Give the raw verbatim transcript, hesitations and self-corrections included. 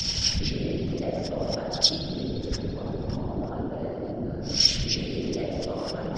J'étais trop fatigué de voir prendre haleine. J'étais trop fatigué.